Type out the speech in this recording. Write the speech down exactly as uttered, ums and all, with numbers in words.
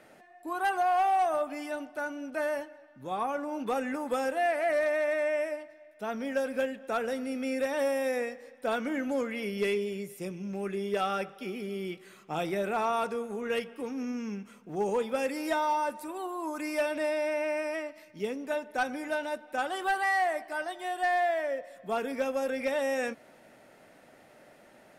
குறளோவியம் தந்த வாழும் வள்ளுவரே, தமிழர்கள் தலை நிமிர தமிழ் மொழியை செம்மொழியாக்கி அயராது உழைக்கும் ஓய்வறியா சூரியனே, எங்கள் தமிழன தலைவரே கலைஞரே வருக வருக.